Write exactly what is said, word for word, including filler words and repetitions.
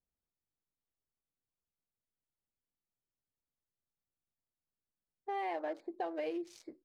É, eu acho que talvez.